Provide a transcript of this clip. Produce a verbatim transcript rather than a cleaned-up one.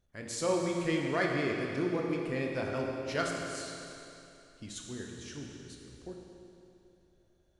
And so we came right here to do what we can to help justice. He squared his shoulders. Important.